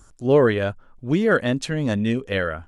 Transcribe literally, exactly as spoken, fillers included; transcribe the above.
Gloria, we are entering a new era.